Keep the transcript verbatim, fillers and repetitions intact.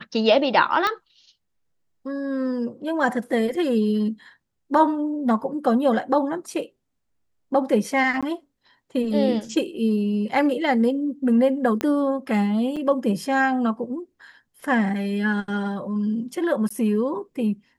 chị dễ bị đỏ lắm. Ừm, nhưng mà thực tế thì bông nó cũng có nhiều loại bông lắm chị, bông tẩy trang ấy. Thì Ừ. chị, em nghĩ là nên mình nên đầu tư cái bông tẩy trang nó cũng phải ờ, ừm, chất lượng một xíu, thì